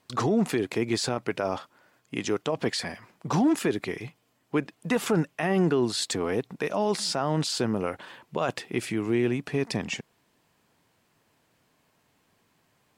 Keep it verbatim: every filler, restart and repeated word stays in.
घूम फिर के घिसा पिटा ये जो टॉपिक्स हैं, घूम फिर के with different angles to it, they all sound similar, but if you really pay attention,